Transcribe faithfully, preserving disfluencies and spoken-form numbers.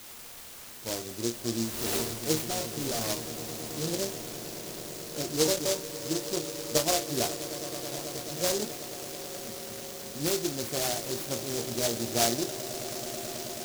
Guarda, diretto di... E infatti la... Yorada birçok daha ileride. Güzellik nedir mesela esnafın yapacağı güzellik?